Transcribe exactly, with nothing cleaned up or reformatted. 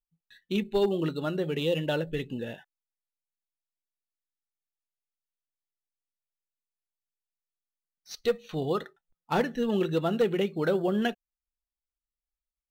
இப்போ உங்களுக்கு வந்த விடையை ரெண்டால பெருக்குங்க. Step four. அடுத்து உங்களுக்கு வந்த விடை கூட ஒன்ன